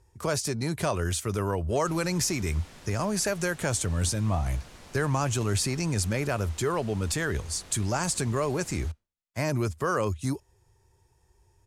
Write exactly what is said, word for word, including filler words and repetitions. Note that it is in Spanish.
Requested new colors for their award-winning seating, they always have their customers in mind. Their modular seating is made out of durable materials to last and grow with you. And with Burrow, you